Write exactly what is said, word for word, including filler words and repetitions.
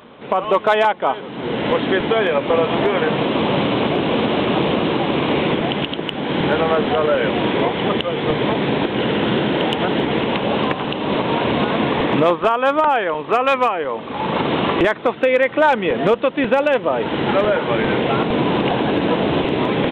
Wpadł do kajaka. Oświetlenie, aparat do góry. Nie na nas zaleją. No zalewają, zalewają. Jak to w tej reklamie. No to ty zalewaj. Zalewaj.